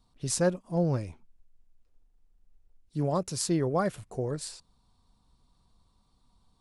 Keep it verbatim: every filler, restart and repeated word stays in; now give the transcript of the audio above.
He said only, "You want to see your wife, of course."